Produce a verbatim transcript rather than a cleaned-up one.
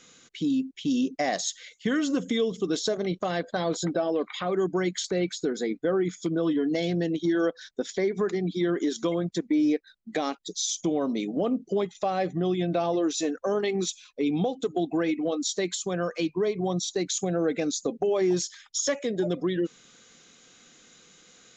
P P S. Here's the field for the seventy-five thousand dollar Powder Break Stakes. There's a very familiar name in here. The favorite in here is going to be Got Stormy. one point five million dollars in earnings, a multiple grade one stakes winner, a grade one stakes winner against the boys, second in the Breeders'